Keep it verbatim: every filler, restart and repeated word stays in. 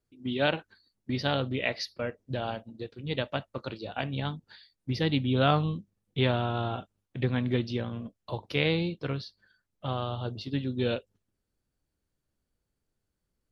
biar bisa lebih expert dan jatuhnya dapat pekerjaan yang bisa dibilang ya dengan gaji yang oke, okay, terus uh, habis itu juga